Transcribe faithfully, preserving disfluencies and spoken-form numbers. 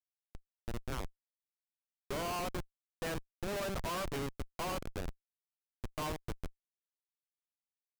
God sent foreign armies to Boston.